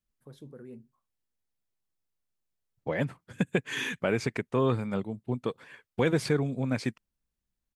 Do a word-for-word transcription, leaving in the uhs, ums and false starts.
fue súper bien. Bueno, parece que todos en algún punto puede ser un- una situación